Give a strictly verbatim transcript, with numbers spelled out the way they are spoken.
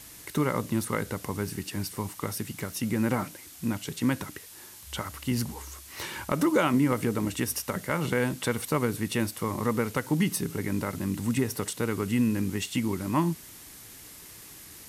która odniosła etapowe zwycięstwo w klasyfikacji generalnej na trzecim etapie. Czapki z głów. A druga miła wiadomość jest taka, że czerwcowe zwycięstwo Roberta Kubicy w legendarnym dwudziestoczterogodzinnym wyścigu Le Mans